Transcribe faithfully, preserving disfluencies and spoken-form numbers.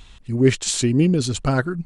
You wish to see me, Missus Packard?